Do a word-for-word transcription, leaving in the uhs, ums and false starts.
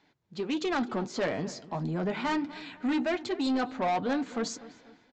The regional concerns, on the other hand, revert to being a problem for